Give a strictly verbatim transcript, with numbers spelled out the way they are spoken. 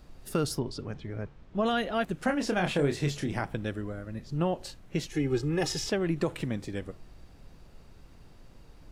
first thoughts that went through your head? Well, I, I, the premise of our show is history happened everywhere, and it's not history was necessarily documented everywhere.